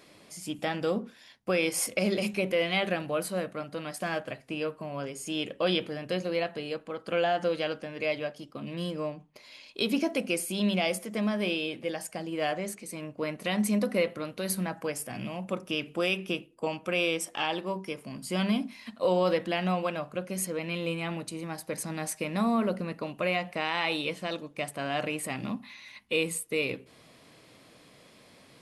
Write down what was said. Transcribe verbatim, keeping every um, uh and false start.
necesitando, pues el que te den el reembolso de pronto no es tan atractivo como decir, oye, pues entonces lo hubiera pedido por otro lado, ya lo tendría yo aquí conmigo. Y fíjate que sí, mira, este tema de, de las calidades que se encuentran, siento que de pronto es una apuesta, ¿no? Porque puede que compres algo que funcione o de plano, bueno, creo que se ven en línea muchísimas personas que no, lo que me compré acá y es algo que hasta da risa, ¿no? Este...